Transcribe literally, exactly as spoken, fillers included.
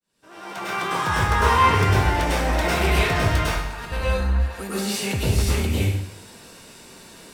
When you shake it, shake it.